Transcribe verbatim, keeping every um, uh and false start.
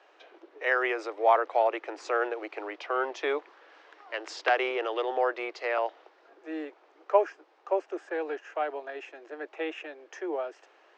areas of water quality concern that we can return to and study in a little more detail? The Coast, Coastal Salish Tribal Nation's invitation to us